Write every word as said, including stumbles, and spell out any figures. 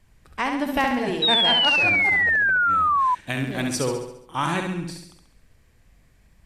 And the family of that show. Yeah. And, yeah. and so I hadn't